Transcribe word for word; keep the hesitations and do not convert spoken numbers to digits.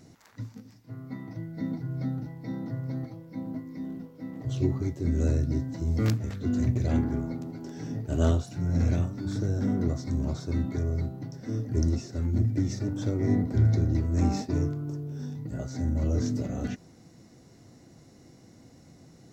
Poslouchejte dvě děti, jak to tenkrát bylo. Na nástroje hrálo se, vlastním hlasem pilo. Lidi sami písně psali, byl to divný svět. Já jsem ale stará